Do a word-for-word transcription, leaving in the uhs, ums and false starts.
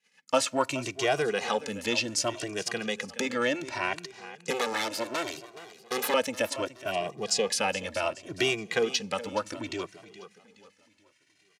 us working together to help envision something that's going to make a bigger impact in the lives of many. So I think that's what uh, what's so exciting about being a coach and about the work that we do.